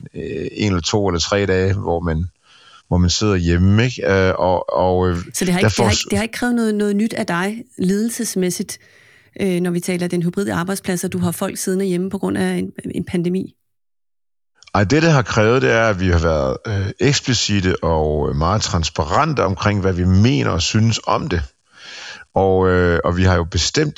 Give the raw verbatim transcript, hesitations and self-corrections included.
øh, en eller to eller tre dage, hvor man, hvor man sidder hjemme. Ikke? Øh, og, og, Så det har, ikke, får... det, har ikke, det har ikke krævet noget, noget nyt af dig, ledelsesmæssigt, øh, når vi taler den hybride arbejdsplads, og du har folk siddende hjemme på grund af en, en pandemi? Ej, det, det har krævet, det er, at vi har været øh, eksplicite og meget transparente omkring, hvad vi mener og synes om det. Og, øh, og vi har jo bestemt